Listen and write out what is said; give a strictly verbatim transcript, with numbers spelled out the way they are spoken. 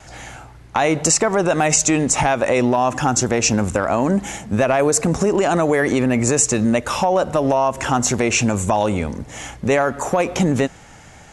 I discovered that my students have a law of conservation of their own that I was completely unaware even existed, and they call it the law of conservation of volume. They are quite convinced